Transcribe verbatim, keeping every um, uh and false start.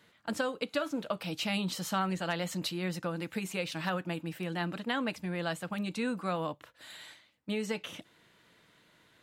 And so it doesn't, okay, change the songs that I listened to years ago and the appreciation of how it made me feel then, but it now makes me realise that when you do grow up, music